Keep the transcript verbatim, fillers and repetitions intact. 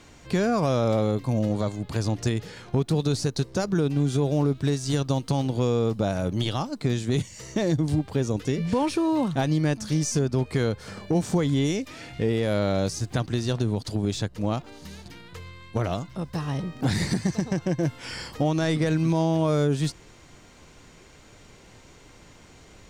Euh, qu'on va vous présenter autour de cette table. Nous aurons le plaisir d'entendre euh, bah, Mira, que je vais vous présenter. Bonjour. Animatrice donc euh, au foyer, et euh, c'est un plaisir de vous retrouver chaque mois. Voilà. Oh, pareil. On a également euh, juste